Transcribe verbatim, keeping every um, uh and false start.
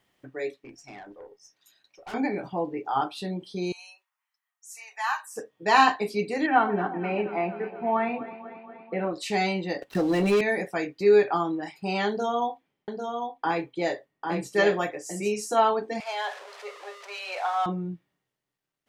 to break these handles. So I'm going to hold the Option key. See, that's that. If you did it on the main anchor point, it'll change it to linear. If I do it on the handle, handle, I get I instead get, of like a seesaw with the hand with the, with the um